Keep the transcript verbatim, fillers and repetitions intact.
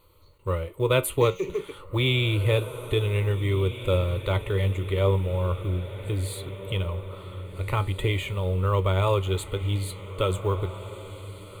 Right. Well, that's what we had did an interview with uh, Doctor Andrew Gallimore, who is, you know, a computational neurobiologist, but he does work with